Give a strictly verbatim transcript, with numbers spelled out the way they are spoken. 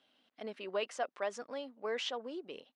And if he wakes up presently, where shall we be?